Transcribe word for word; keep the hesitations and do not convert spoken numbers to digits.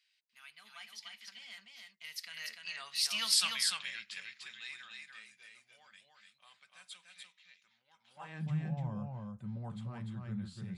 Now I know now life I know is going to come in, in, and it's going to, you know, steal some of your day, typically later in the morning. Uh, but that's okay. The more planned you are, the more time you're going to save.